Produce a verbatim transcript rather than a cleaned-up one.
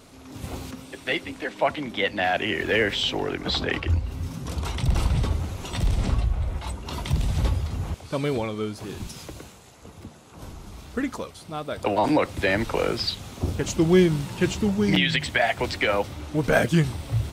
If they think they're fucking getting out of here, they are sorely mistaken. Tell me one of those hits. Pretty close, not that close. The one looked damn close. Catch the wind, catch the wind. Music's back, let's go. We're back in.